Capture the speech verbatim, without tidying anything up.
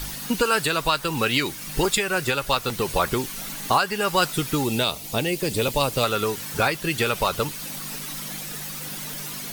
కుంతల జలపాతం మరియు పోచేరా జలపాతంతో పాటు ఆదిలాబాద్ చుట్టూ ఉన్న అనేక జలపాతాలలో గాయత్రి జలపాతం